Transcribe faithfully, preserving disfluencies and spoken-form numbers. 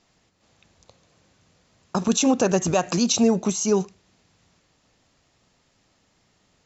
а почему тогда тебя отличный укусил